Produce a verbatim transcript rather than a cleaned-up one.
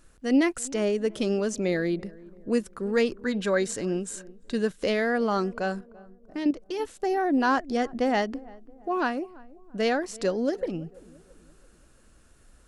The next day the king was married, with great rejoicings, to the fair Lanka, and if they are not yet dead, why, they are still living.